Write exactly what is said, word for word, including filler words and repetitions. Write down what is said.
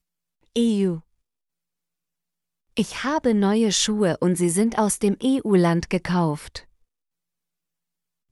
E U. Ich habe neue Schuhe und sie sind aus dem E U-Land gekauft.